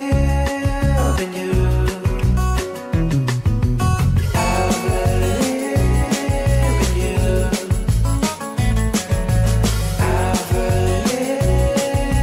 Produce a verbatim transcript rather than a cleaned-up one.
than you.